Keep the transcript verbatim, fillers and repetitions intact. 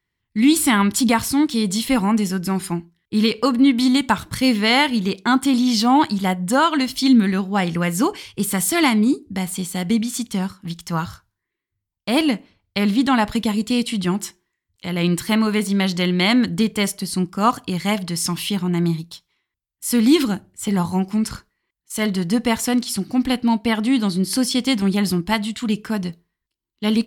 Lui, c'est un petit garçon qui est différent des autres enfants. Il est obnubilé par Prévert, il est intelligent, il adore le film Le Roi et l'Oiseau et sa seule amie, bah, c'est sa baby-sitter, Victoire. Elle, elle vit dans la précarité étudiante. Elle a une très mauvaise image d'elle-même, déteste son corps et rêve de s'enfuir en Amérique. Ce livre, c'est leur rencontre. Celle de deux personnes qui sont complètement perdues dans une société dont elles n'ont pas du tout les codes. La lecture